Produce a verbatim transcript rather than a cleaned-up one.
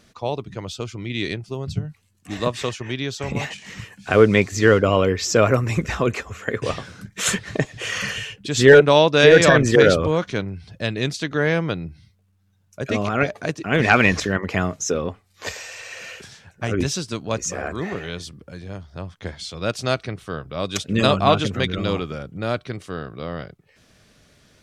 call to become a social media influencer? You love social media so much? I would make zero dollars, so I don't think that would go very well. Just zero, spend all day on zero. Facebook and, and Instagram, and I think oh, I, don't, I, I, th- I don't even have an Instagram account, so I, this is the what the rumor is. Yeah, okay, so that's not confirmed. I'll just no, no I'll just confirmed make a note of that. Not confirmed. All right.